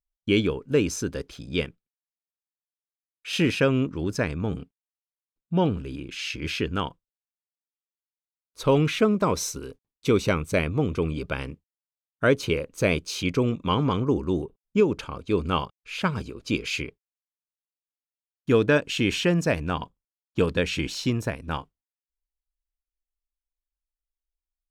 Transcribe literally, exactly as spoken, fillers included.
也有类似的体验。世生如在梦，梦里时是闹。从生到死，就像在梦中一般，而且在其中忙忙碌碌，又吵又闹，煞有介事。有的是身在闹，有的是心在闹。